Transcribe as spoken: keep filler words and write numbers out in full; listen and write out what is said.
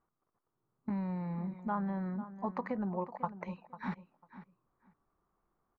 음, 나는 어떻게든 먹을 것 같아.